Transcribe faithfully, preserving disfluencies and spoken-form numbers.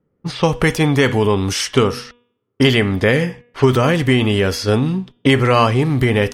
sohbetinde bulunmuştur. İlimde Fudayl bin İyaz'ın İbrahim bin